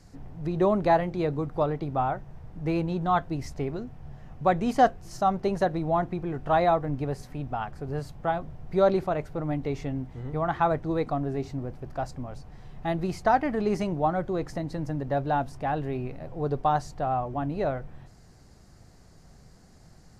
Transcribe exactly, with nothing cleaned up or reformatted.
We don't guarantee a good quality bar. They need not be stable. But these are some things that we want people to try out and give us feedback. So this is purely for experimentation. Mm-hmm. You want to have a two-way conversation with, with customers. And we started releasing one or two extensions in the DevLabs gallery over the past uh, one year.